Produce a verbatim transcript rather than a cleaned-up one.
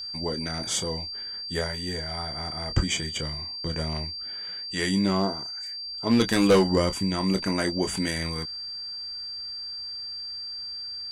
and whatnot. So yeah, yeah, I, I, I appreciate y'all. But um, yeah, you know, I, I'm looking a little rough. You know, I'm looking like Wolfman with